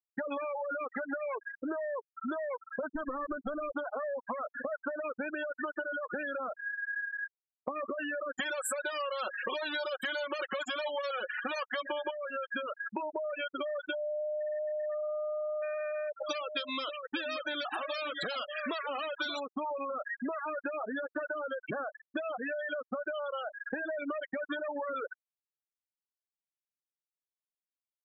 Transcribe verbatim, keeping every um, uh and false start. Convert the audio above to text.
كلا ولا كلا لا لا اسمها من ثلاث حروف الثلاثمائة متر الأخيرة غيرت إلى الصدارة غيرت إلى المركز الأول لكن بومايد بومايد غادم قادم في هذه اللحظات مع هذا الوصول مع داهية كذلك داهية إلى الصدارة إلى المركز الأول